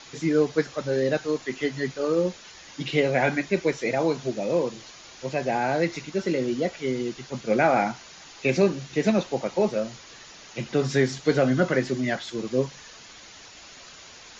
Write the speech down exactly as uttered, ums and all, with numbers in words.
sido pues cuando era todo pequeño y todo, y que realmente pues era buen jugador. O sea, ya de chiquito se le veía que, que controlaba, que eso, que eso no es poca cosa. Entonces, pues a mí me pareció muy absurdo.